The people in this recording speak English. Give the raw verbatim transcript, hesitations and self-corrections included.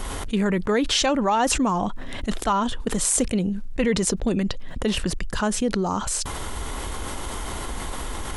He heard a great shout arise from all, and thought with a sickening, bitter disappointment that it was because he had lost.